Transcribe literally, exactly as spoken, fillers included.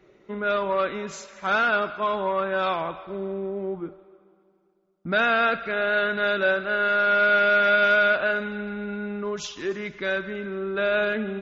وإسحاق ويعقوب ما كان لنا أن نشرك بالله